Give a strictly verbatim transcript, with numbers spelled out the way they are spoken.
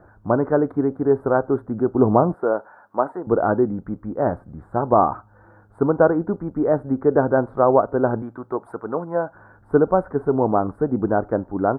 manakala kira-kira seratus tiga puluh mangsa masih berada di P P S di Sabah. Sementara itu, P P S di Kedah dan Sarawak telah ditutup sepenuhnya selepas kesemua mangsa dibenarkan pulang